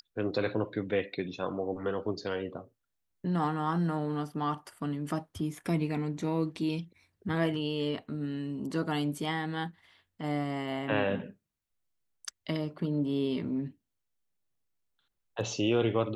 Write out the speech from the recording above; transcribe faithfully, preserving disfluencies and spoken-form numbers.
Per un telefono più vecchio, diciamo, con meno funzionalità. No, no, hanno uno smartphone, infatti scaricano giochi, magari mh, giocano insieme ehm, Eh, e quindi mh, eh sì, io ricordo